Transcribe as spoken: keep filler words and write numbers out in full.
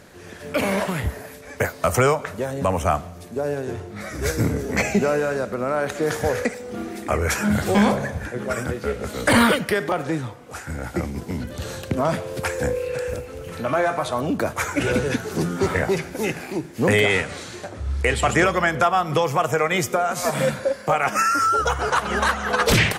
Venga, Alfredo, ya, ya. vamos a... Ya, ya, ya. Ya, ya, ya, perdona, es que, joder. A ver. Oh, el cuarenta y siete. ¿Qué partido? No, no me había pasado nunca. Nunca. Eh, el partido lo comentaban dos barcelonistas para...